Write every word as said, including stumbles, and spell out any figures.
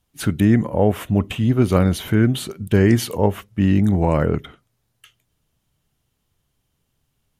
zudem auf Motive seines Films Days of Being Wild.